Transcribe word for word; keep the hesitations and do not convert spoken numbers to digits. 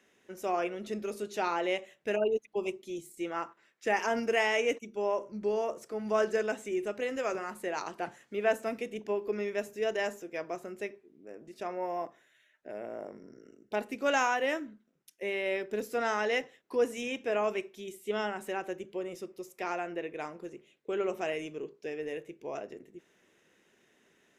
non so, in un centro sociale, però io tipo vecchissima. Cioè andrei e tipo, boh, sconvolgerla sì, so, prendo e vado a una serata. Mi vesto anche tipo come mi vesto io adesso, che è abbastanza, eh, diciamo, ehm, particolare e personale, così però vecchissima, una serata tipo nei sottoscala, underground, così. Quello lo farei di brutto e vedere tipo la gente tipo...